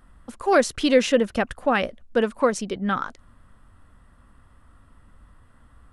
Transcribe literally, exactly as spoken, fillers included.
Of course, Peter should have kept quiet, but of course he did not.